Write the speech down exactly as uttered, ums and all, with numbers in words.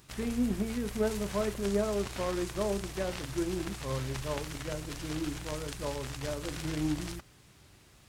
Green fields when the white and yellow forage all together green, forage all together green, forage all together green.